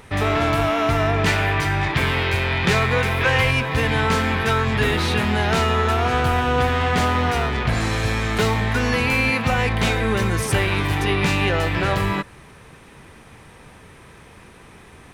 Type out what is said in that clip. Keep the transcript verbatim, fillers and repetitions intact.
Your good faith in unconditional love. Don't believe like you in the safety of numbers.